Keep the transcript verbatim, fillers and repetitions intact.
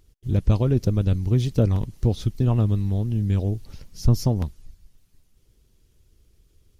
La parole est à Madame Brigitte Allain, pour soutenir l'amendement numéro cinq cent vingt.